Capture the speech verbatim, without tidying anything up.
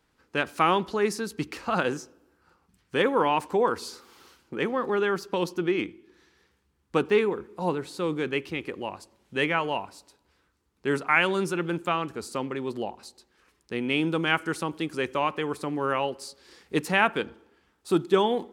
that found places because they were off course. They weren't where they were supposed to be. But they were, oh, they're so good, they can't get lost. They got lost. There's islands that have been found because somebody was lost. They named them after something because they thought they were somewhere else. It's happened. So don't